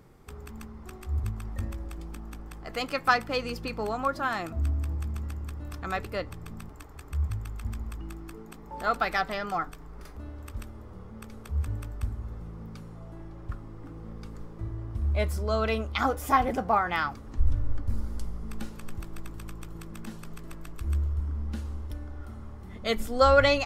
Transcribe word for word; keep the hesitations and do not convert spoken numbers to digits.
I think if I pay these people one more time, I might be good. Nope, I gotta pay them more. It's loading outside of the bar now. It's loading